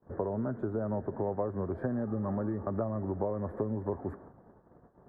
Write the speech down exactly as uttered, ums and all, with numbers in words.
Парламент ще взе едно такова важно решение да намали данък добавена стойност върху